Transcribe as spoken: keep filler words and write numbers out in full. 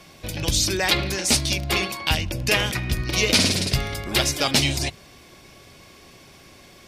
No slackness keeping I down, yeah. Rasta music.